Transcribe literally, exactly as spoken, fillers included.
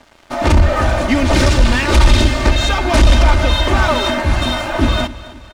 You in trouble now? Someone's about to blow!